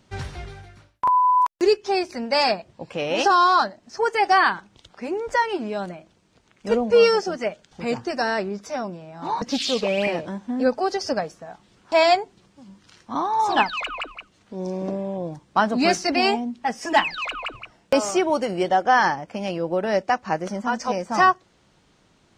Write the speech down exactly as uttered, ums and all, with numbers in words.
드립 케이스인데 오케이. 우선 소재가 굉장히 유연해. 티피유 소재, 보자. 벨트가 일체형이에요. 헉? 뒤쪽에 네. 이걸 꽂을 수가 있어요. 펜, 아 수납. 오, 완전 유에스비, 아, 수납. 대시보드 위에다가 그냥 요거를 딱 받으신 상태에서 아, 접착?